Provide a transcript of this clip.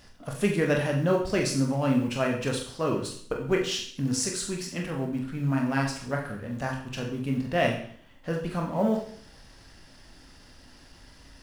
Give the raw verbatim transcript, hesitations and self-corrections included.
a figure that had no place in the volume which I have just closed, but which, in the six weeks interval between my last record and that which I begin today, has become almost